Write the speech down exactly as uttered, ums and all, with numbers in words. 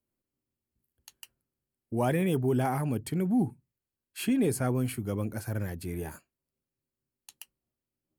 Wane ne Bola Ahmed Tinubu? Shi ne sabon shugaban ƙasar Najeriya.